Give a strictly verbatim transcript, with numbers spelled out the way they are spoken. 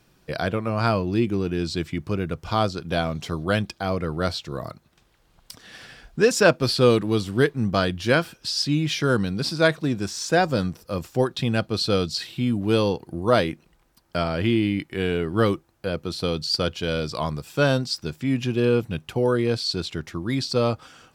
I don't know how illegal it is if you put a deposit down to rent out a restaurant. This episode was written by Jeff C. Sherman. This is actually the seventh of fourteen episodes he will write. Uh, he uh, wrote episodes such as On the Fence, The Fugitive, Notorious, Sister Teresa,